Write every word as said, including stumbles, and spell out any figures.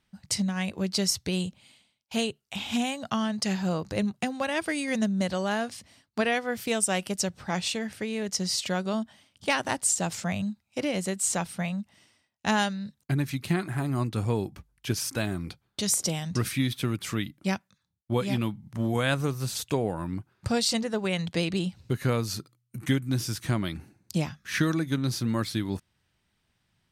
tonight would just be, hey, hang on to hope. And, and whatever you're in the middle of, whatever feels like it's a pressure for you, it's a struggle. Yeah, that's suffering. It is. It's suffering. Um, and if you can't hang on to hope, just stand. Just stand. Refuse to retreat. Yep. What yep. you know, weather the storm. Push into the wind, baby. Because goodness is coming. Yeah. Surely goodness and mercy will